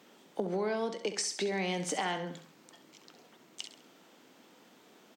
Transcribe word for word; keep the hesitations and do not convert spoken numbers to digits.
world experience and